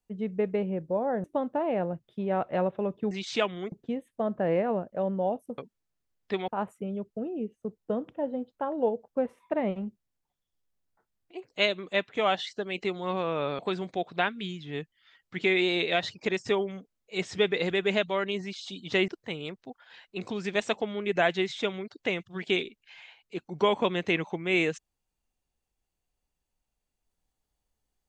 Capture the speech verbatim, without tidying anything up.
de bebê reborn espanta ela, que a- ela falou que o Existia muito. que espanta ela é o nosso Tem uma... fascínio com isso, o tanto que a gente tá louco com esse trem. É, é porque eu acho que também tem uma coisa um pouco da mídia. Porque eu acho que cresceu um- esse bebê, bebê reborn existe já há muito tempo. Inclusive, essa comunidade já existia há muito tempo. Porque, igual eu comentei no começo,